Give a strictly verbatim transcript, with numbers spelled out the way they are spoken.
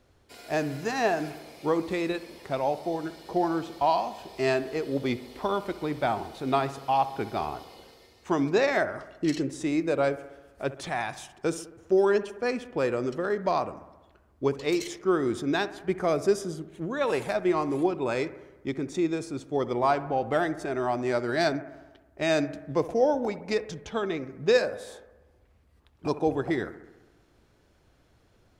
And then rotate it, cut all four corners off, and it will be perfectly balanced, a nice octagon. From there, you can see that I've attached a four inch faceplate on the very bottom with eight screws, and that's because this is really heavy on the wood lathe. You can see this is for the live ball bearing center on the other end. And before we get to turning this, look over here.